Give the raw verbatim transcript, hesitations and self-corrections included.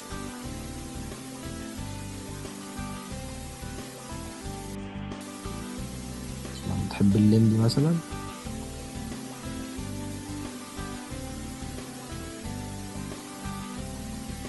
تحب الليمبي مثلا؟